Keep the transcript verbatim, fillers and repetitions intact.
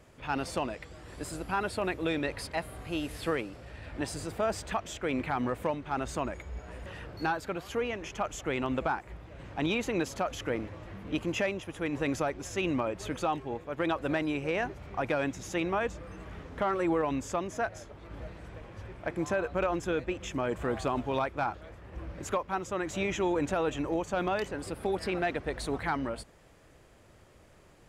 Panasonic. This is the Panasonic Lumix F P three, and this is the first touchscreen camera from Panasonic. Now it's got a three inch touchscreen on the back, and using this touchscreen you can change between things like the scene modes. For example, if I bring up the menu here, I go into scene mode. Currently we're on sunset. I can put it onto a beach mode, for example, like that. It's got Panasonic's usual intelligent auto mode, and it's a fourteen megapixel camera.